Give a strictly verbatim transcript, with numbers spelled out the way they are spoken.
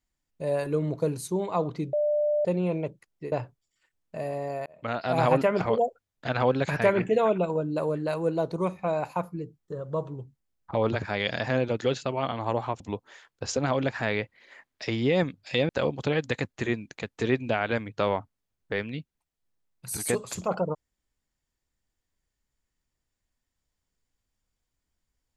آه، لأم كلثوم، أو تدي تانية إنك ده. آه، ما انا هقول هتعمل هقول كده؟ انا هقول لك هتعمل حاجه. كده ولا ولا ولا ولا تروح آه، حفلة آه، بابلو؟ هقول لك حاجه، احنا لو دلوقتي طبعا انا هروح افضله. بس انا هقول لك حاجه. ايام ايام ده اول ما طلعت ده كانت ترند، كانت ترند عالمي طبعا. فاهمني؟ بس صو- كانت. صوتها كان